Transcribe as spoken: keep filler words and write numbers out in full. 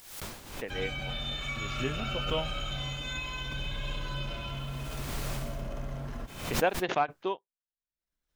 Téléphone. Je l'ai vu pourtant. Ese artefacto